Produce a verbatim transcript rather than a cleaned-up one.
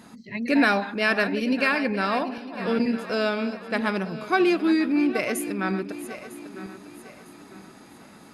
Dich eingeladen Genau, mehr oder haben. weniger, genau. Und, ähm, dann haben wir noch 'n Kolli-Rüden, der ist immer mit